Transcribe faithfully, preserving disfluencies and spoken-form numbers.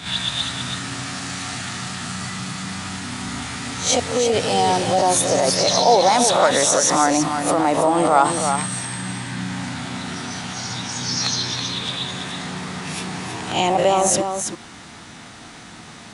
Chickweed and what else did I pick? Oh, lamb's quarters this morning for my bone broth. Annabelle's